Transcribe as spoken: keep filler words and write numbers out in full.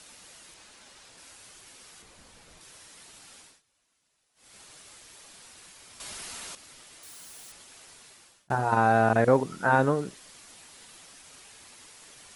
Ah, eu, ah, não,